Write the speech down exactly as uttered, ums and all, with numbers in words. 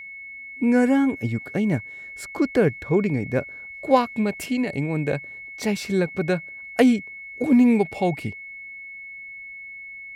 ꯉꯔꯥꯡ ꯑꯌꯨꯛ ꯑꯩꯅ ꯁ꯭ꯀꯨꯇꯔ ꯊꯧꯔꯤꯉꯩꯗ ꯀ꯭ꯋꯥꯛ ꯃꯊꯤꯅ ꯑꯩꯉꯣꯟꯗ ꯆꯥꯏꯁꯤꯜꯂꯛꯄꯗ ꯑꯩ ꯑꯣꯅꯤꯡꯕ ꯐꯥꯎꯈꯤ꯫